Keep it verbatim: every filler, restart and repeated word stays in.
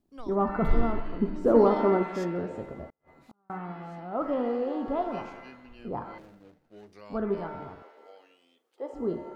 No. You're welcome. You're welcome. You're so welcome. I'm sure you're sick of it. Uh, okay, Taylor. Yeah. What are we talking about? This week.